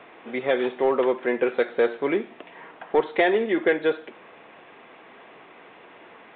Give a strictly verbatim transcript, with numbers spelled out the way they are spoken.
we have installed our printer successfully. For scanning, you can just